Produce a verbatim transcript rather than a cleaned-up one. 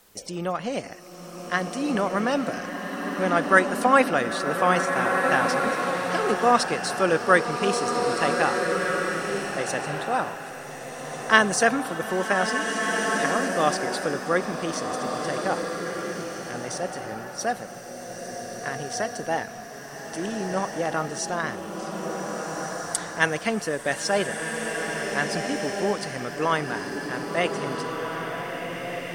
Do you not hear? And do you not remember when I broke the five loaves to the five thousand? How many baskets full of broken pieces did you take up? They said to him, twelve. And the seven for the four thousand? How many baskets full of broken pieces did you take up? And they said to him, seven. And he said to them, do you not yet understand? And they came to Bethsaida, and some people brought to him a blind man and begged him to